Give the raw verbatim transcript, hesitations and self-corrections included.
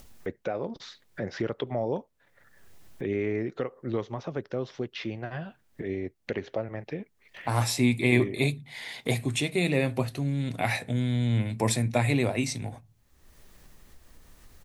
afectados, en cierto modo. Eh, creo, los más afectados fue China, eh, principalmente. Ah, sí, eh, Eh, eh, escuché que le habían puesto un, ah, un porcentaje elevadísimo.